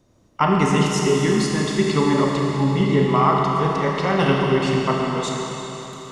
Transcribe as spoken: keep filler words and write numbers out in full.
Angesichts der jüngsten Entwicklungen auf dem Immobilienmarkt wird er kleinere Brötchen backen müssen.